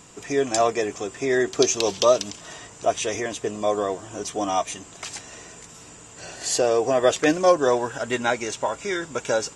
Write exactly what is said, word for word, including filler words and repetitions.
here and the alligator clip here. Push a little button, like I say here, and spin the motor over. That's one option. So whenever I spin the motor over, I did not get a spark here because